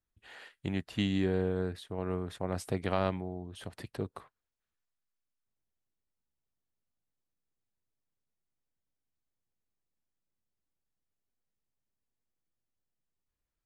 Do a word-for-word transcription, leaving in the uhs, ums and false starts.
une outil euh, sur le sur l'Instagram ou sur TikTok.